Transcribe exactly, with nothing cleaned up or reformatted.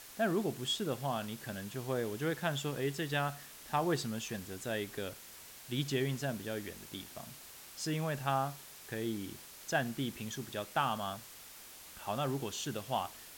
但如果不是的话，你可能就会我就会看说，诶，这家他为什么选择在一个离捷运站比较远的地方？是因为它可以占地坪数比较大吗？好，那如果是的话，